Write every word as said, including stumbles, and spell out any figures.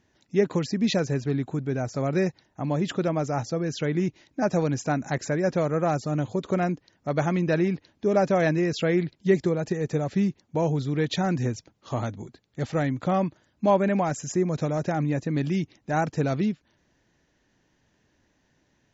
یک کرسی بیش از حزب لیکود به دست آورده، اما هیچ کدام از احزاب اسرائیلی نتوانستند اکثریت آرا را از آن خود کنند و به همین دلیل دولت آینده اسرائیل یک دولت ائتلافی با حضور چند حزب خواهد بود. افرایم کام، معاون مؤسسه مطالعات امنیت ملی در تل آویو،